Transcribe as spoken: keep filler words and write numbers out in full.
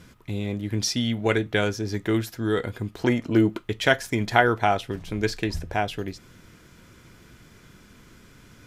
And you can see what it does is it goes through a complete loop. It checks the entire password. So in this case, the password is